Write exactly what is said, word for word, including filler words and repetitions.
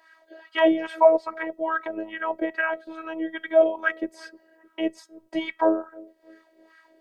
yeah, you just file some paperwork and then you don't pay taxes and then you're good to go. Like, it's, it's deeper.